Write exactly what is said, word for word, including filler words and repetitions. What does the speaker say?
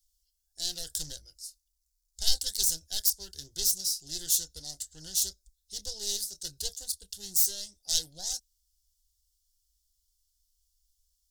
and our commitments. Patrick is an expert in business, leadership, and entrepreneurship. He believes that the difference between saying, I want